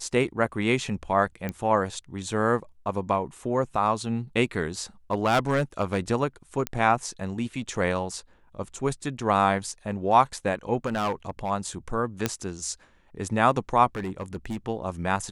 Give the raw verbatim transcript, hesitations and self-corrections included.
State Recreation Park and Forest Reserve of about four thousand acres, a labyrinth of idyllic footpaths and leafy trails, of twisted drives and walks that open out upon superb vistas, is now the property of the people of Massachusetts.